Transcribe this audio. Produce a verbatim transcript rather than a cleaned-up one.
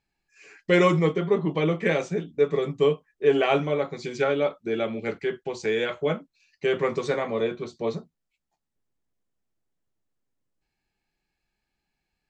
Pero no te preocupa lo que hace de pronto el alma, la conciencia de la, de la mujer que posee a Juan, que de pronto se enamore de tu esposa.